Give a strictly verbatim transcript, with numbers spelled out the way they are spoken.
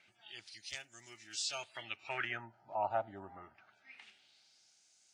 If you can't remove yourself from the podium, I'll have you removed.